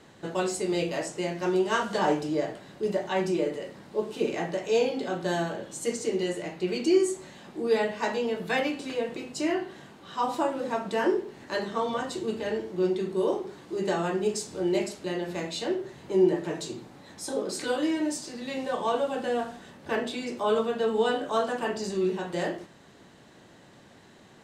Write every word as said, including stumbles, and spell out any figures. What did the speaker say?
The policymakers, they are coming up the idea with the idea that, okay, at the end of the sixteen days activities, we are having a very clear picture how far we have done and how much we can going to go with our next next plan of action in the country. So slowly and steadily, in the, all over the countries, all over the world, all the countries will have that.